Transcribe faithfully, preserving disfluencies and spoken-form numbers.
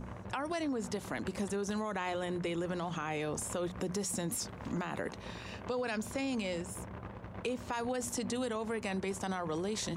Our wedding was different because it was in Rhode Island. They live in Ohio, so the distance mattered. But what I'm saying is, if I was to do it over again based on our relationship,